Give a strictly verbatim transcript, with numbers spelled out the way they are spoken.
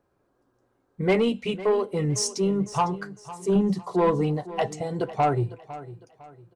Many people in steampunk-themed clothing attend a party.